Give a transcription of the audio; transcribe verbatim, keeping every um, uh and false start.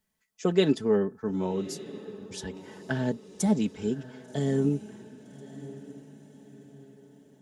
She'll get into her, her modes. She's like, uh, Daddy Pig, um...